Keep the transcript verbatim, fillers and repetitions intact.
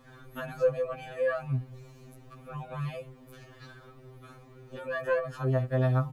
มันเคยมีวันนี้หรือยังรู้ไหมเรื่องงานกลายเป็นข่าวใหญ่ไปแล้ว